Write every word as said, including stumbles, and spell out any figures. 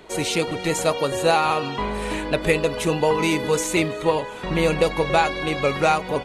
Sishie kutesa kwa zamu. Napenda mchumba ulivyo simple. Miondoko back ni barako.